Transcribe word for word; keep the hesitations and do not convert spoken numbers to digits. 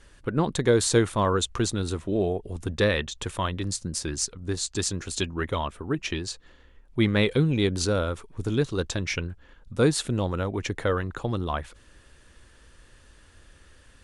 but not to go so far as prisoners of war or the dead to find instances of this disinterested regard for riches, we may only observe with a little attention those phenomena which occur in common life,